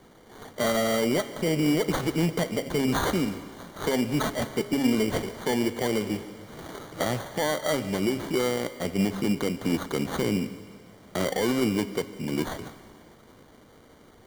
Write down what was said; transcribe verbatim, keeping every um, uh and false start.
Uh, what can you, what is the impact that can you see from this aspect in Malaysia, from the point of view? As far as Malaysia as a Muslim country is concerned, I always look at Malaysia.